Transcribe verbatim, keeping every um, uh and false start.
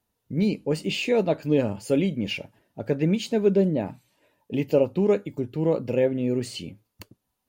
Ні, ось іще одна книга, солідніша, академічне видання «Література і культура Древньої Русі».